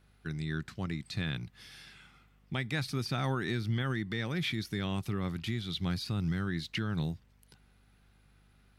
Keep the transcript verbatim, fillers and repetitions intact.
in the year twenty ten. My guest this hour is Mary Bailey. She's the author of Jesus, My Son, Mary's Journal.